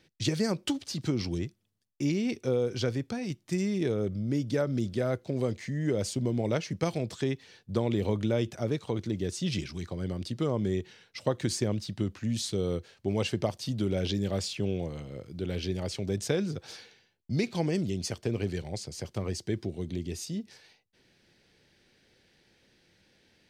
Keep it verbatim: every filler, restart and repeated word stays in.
J'y avais un tout petit peu joué et euh, j'avais pas été euh, méga méga convaincu à ce moment-là. Je suis pas rentré dans les roguelites avec Rogue Legacy. J'y ai joué quand même un petit peu, hein, mais je crois que c'est un petit peu plus. Euh, bon, moi, je fais partie de la génération euh, de la génération Dead Cells, mais quand même, il y a une certaine révérence, un certain respect pour Rogue Legacy.